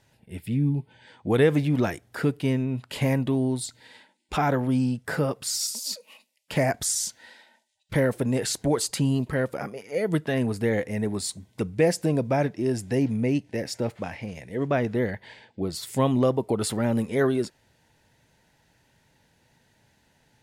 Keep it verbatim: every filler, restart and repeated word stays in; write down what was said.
If you, whatever you like, cooking, candles, pottery, cups, caps, paraphernalia, sports team, paraphernalia. I mean, everything was there. And it was, the best thing about it is they make that stuff by hand. Everybody there was from Lubbock or the surrounding areas.